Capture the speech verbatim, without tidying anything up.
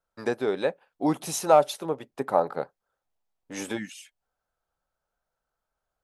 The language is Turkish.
Bende de öyle. Ultisini açtı mı bitti kanka. yüzde yüz.